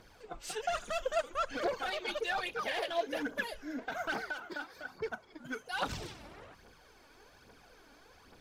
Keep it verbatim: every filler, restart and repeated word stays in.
What are you doing, Ken? I'll do it! No!